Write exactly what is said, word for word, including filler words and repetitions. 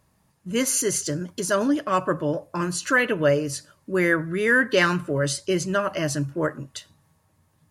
This system is only operable on straightaways where rear downforce is not as important.